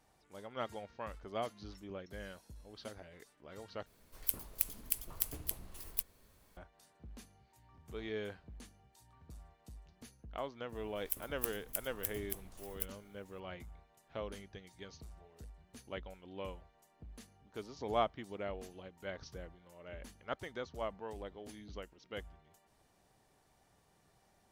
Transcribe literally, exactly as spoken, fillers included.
Like, I'm not going front, because I'll just be like, damn, I wish I had it. Like, I wish I But yeah, I was never like, I never, I never hated him for it. I never like held anything against him for it, like on the low, because there's a lot of people that will like backstab you and all that, and I think that's why bro like always like respected me.